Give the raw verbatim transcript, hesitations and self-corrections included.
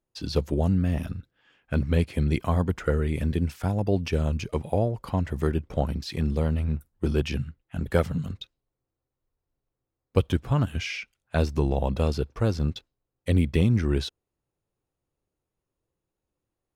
of one man, and make him the arbitrary and infallible judge of all controverted points in learning, religion, and government. But to punish, as the law does at present, any dangerous